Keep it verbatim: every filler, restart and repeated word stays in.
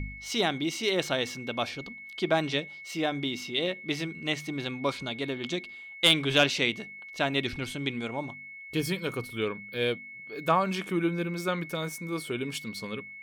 C N B C E sayesinde başladım ki bence C N B C E bizim neslimizin başına gelebilecek en güzel şeydi. Sen ne düşünürsün bilmiyorum ama. Kesinlikle katılıyorum. Ee, daha önceki bölümlerimizden bir tanesinde de söylemiştim sanırım.